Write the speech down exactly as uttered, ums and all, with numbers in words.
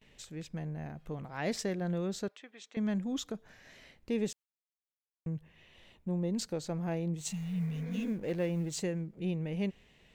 Hvis man er på en rejse eller noget, så typisk det, man husker, det er hvis nogle mennesker, som har inviteret en med hjem, eller inviteret en med hen.